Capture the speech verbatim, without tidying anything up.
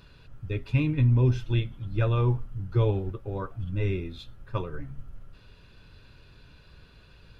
They came in mostly yellow, gold, or maize coloring.